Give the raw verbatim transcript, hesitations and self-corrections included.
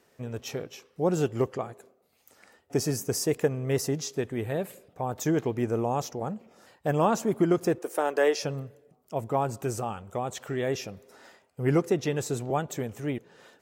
in the church. What does it look like? This is the second message that we have, part two. It will be the last one. And last week we looked at the foundation of God's design, God's creation. And we looked at Genesis one, two, and three.